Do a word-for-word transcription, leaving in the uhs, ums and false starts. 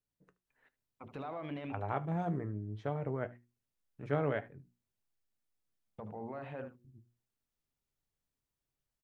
طب بتلعبها من امتى؟ ألعبها من شهر واحد، من شهر واحد. طب والله حلو.